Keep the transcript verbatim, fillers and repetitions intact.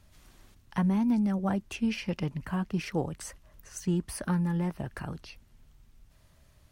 A man in a white t-shirt and khaki shorts sleeps on a leather couch.